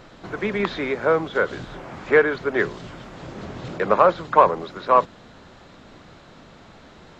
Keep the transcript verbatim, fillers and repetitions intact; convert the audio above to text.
The B B C Home Service. Here is the news. In the House of Commons this afternoon.